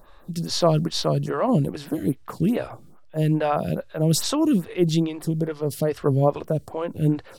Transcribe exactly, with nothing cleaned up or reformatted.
to decide which side you're on. It was very clear. And uh, and I was sort of edging into a bit of a faith revival at that point. And